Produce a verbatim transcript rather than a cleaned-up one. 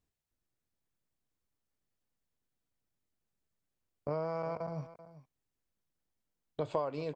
Ah, na farinha.